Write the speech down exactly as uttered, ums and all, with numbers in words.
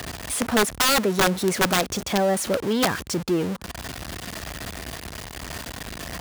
Suppose all the Yankees would like to tell us what we ought to do.